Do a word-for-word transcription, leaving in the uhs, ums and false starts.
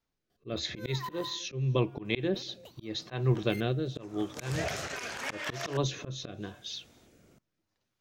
Les finestres són balconeres i estan ordenades al voltant de totes les façanes.